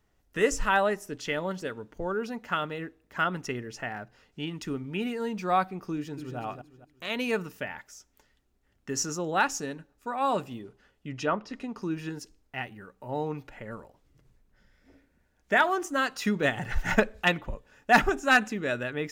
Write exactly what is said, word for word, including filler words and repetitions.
This highlights the challenge that reporters and commentators have, needing to immediately draw conclusions without any of the facts. This is a lesson for all of you. You jump to conclusions at your own peril. That one's not too bad. End quote. That one's not too bad. That makes